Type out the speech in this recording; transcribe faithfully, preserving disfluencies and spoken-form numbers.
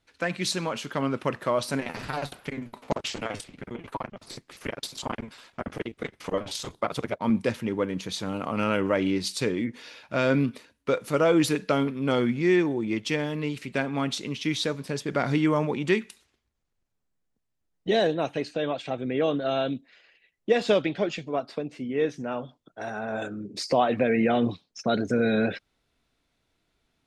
Thank you so much for coming on the podcast, and it has been quite nice. You've been really kind enough to free up some time uh, pretty quick for us to talk about a topic I'm definitely well interested in, and I know Ray is too. Um, but for those that don't know you or your journey, if you don't mind, just introduce yourself and tell us a bit about who you are and what you do. Yeah, no, thanks very much for having me on. Um, yeah, so I've been coaching for about twenty years now. Um, started very young, started as a